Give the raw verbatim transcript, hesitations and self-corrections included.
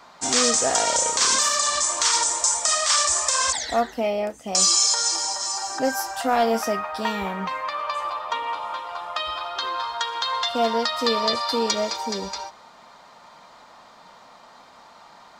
you guys. Okay, okay. Let's try this again. Okay, let's see, let's see, let's see.